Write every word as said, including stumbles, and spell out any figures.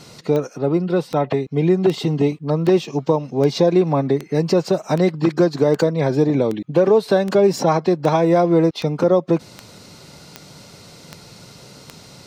रवींद्र साठे, मिलिंद शिंदे, नंदेश उपम, वैशाली मांडे यांच्यासह अनेक दिग्गज गायकांनी हजेरी लावली. दररोज सायंकाळी सहा ते दहा या वेळेत शंकरराव प्रेक्षागृहात